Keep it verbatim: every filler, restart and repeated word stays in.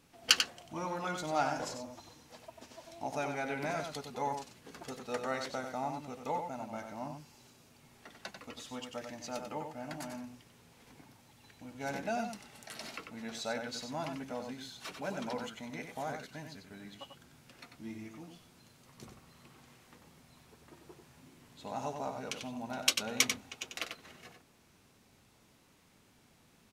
Well, we're losing light, so all thing we gotta do now is put the door, put the brace back on, and put the door panel back on, put the switch back inside the door panel, and we've got it done. We just saved us some money because these window motors can get quite expensive for these vehicles. So I hope I've helped someone out today.